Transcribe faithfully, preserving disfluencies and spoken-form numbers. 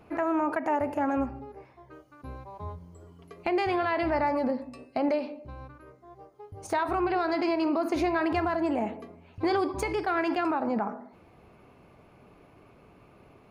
പെട്ടെന്ന് നോക്കട്ടെ ആരൊക്കെയാണെന്ന്. എന്തേ നിങ്ങൾ ആരും വരാഞ്ഞത്? എന്തേ സ്റ്റാഫ് റൂമിൽ വന്നിട്ട് ഞാൻ ഇമ്പോസിഷൻ കാണിക്കാൻ പറഞ്ഞില്ലേ? ഇന്നലെ ഉച്ചയ്ക്ക് കാണിക്കാൻ പറഞ്ഞതാ.